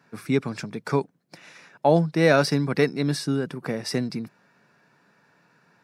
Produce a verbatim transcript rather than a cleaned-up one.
fire punktum d k. Og det er også inde på den hjemmeside, at du kan sende din